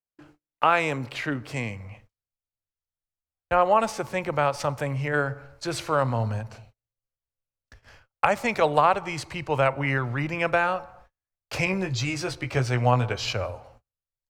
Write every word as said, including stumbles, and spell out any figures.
I am true king. Now, I want us to think about something here just for a moment. I think a lot of these people that we are reading about came to Jesus because they wanted a show.